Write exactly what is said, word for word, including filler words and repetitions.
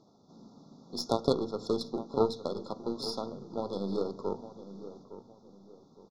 It started with a Facebook post by the couple's son more than a year ago.